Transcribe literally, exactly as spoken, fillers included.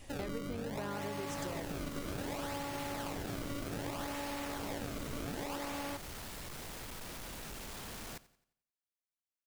Everything about it is dead.